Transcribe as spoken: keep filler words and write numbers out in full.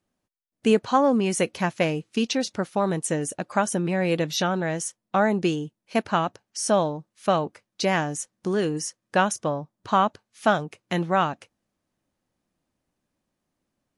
The Apollo Music Cafe features performances across a myriad of genres: R and B, hip-hop, soul, folk, jazz, blues, gospel, pop, funk, and rock.